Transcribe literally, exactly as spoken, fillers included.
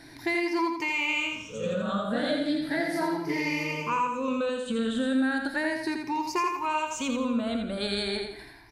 Présenter. Je m'en vais m'y présenter. À vous, monsieur, je m'adresse pour savoir si vous m'aimez.